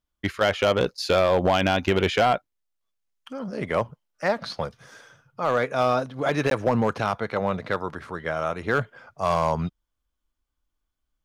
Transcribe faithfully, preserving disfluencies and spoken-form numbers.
refresh of it. So why not give it a shot? Oh, there you go. Excellent. All right. Uh, I did have one more topic I wanted to cover before we got out of here. Um,